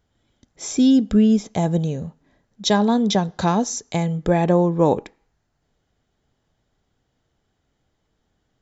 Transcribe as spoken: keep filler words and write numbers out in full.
Sea Breeze Avenue Jalan Janggus and Braddell Road